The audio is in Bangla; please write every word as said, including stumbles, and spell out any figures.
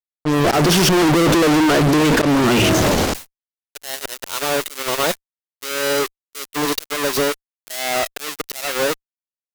আদর্শ সমাজ গড়ে তোলার জন্য একদমই কাম্য নয়। আমার মনে হয়